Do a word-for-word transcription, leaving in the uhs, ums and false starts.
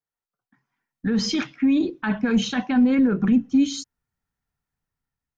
Le circuit accueille chaque année le British.